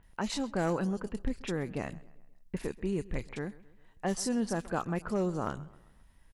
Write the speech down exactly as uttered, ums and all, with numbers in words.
I shall go and look at the picture again, if it be a picture, as soon as I've got my clothes on.